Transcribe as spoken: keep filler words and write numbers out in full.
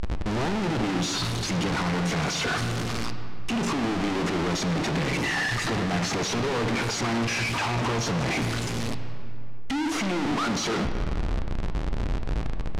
What are you going to use to get hired faster? Get a free review of your resume today. Go to maxlist.org slash top resume. If you uncertain